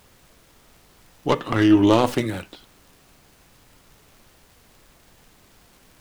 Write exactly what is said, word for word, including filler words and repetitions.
What are you laughing at?